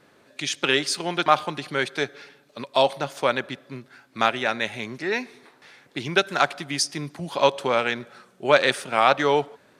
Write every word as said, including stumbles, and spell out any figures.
Gesprächsrunde machen und ich möchte auch nach vorne bitten Marianne Hengel, Behindertenaktivistin, Buchautorin, O R F Radio,